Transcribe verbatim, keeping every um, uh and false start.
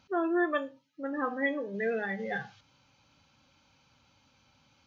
ใช่มันมันทำให้หนูเหนื่อยอ่ะ